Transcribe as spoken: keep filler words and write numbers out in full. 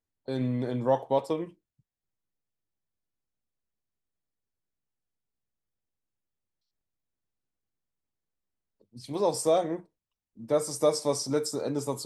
In, in Rock Bottom. Ich muss auch sagen, das ist das, was letzten Endes dazu